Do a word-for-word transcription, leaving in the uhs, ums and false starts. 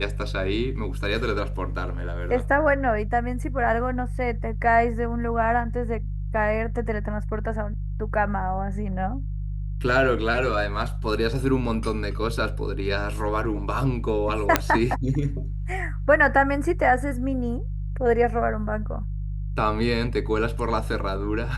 ya estás ahí. Me gustaría teletransportarme, la verdad. Está bueno, y también si por algo, no sé, te caes de un lugar antes de caer, te teletransportas a un- tu cama o así, ¿no? Claro, claro. Además, podrías hacer un montón de cosas. Podrías robar un banco o algo así. Bueno, también si te haces mini, podrías robar un banco. También te cuelas por la cerradura.